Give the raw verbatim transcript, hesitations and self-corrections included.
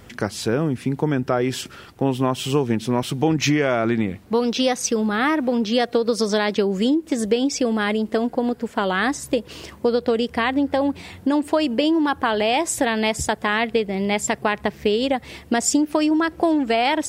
enfim, comentar isso com os nossos ouvintes. Nosso bom dia, Aline. Bom dia, Silmar. Bom dia a todos os radio-ouvintes. Bem, Silmar, então, como tu falaste, o doutor Ricardo, então, não foi bem uma palestra nessa tarde, nessa quarta-feira, mas sim foi uma conversa